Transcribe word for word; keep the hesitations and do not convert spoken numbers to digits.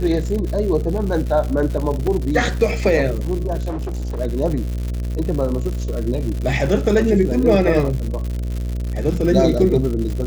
ياسين ايوه تمام. ما انت ما انت مبهور بيه. ده تحفه يا مبهور بيه عشان ما شفتش الاجنبي. انت ما ما شفتش الاجنبي. لا حضرت الاجنبي كله. انا حضرت الاجنبي كله. بالنسبه